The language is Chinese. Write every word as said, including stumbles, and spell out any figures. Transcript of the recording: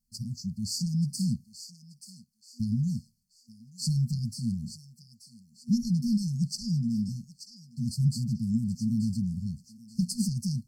采取的先技、能力、先发技能。如果你看到有个超人的底层级的本业的职业在这里的话，他至少在